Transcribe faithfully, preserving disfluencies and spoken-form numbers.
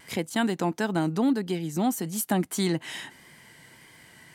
chrétiens détenteurs d'un don de guérison se distinguent-ils ?